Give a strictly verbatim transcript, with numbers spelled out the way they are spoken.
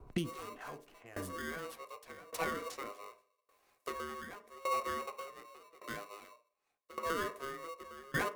Beacon, how can you?